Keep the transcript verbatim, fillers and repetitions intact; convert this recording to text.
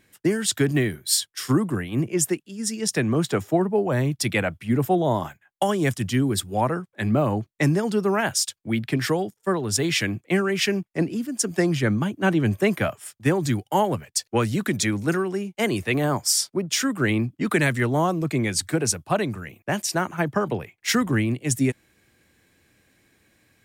There's good news. TruGreen is the easiest and most affordable way to get a beautiful lawn. All you have to do is water and mow, and they'll do the rest. Weed control, fertilization, aeration, and even some things you might not even think of. They'll do all of it, while you can do literally anything else. With TruGreen, you can have your lawn looking as good as a putting green. That's not hyperbole. TruGreen is the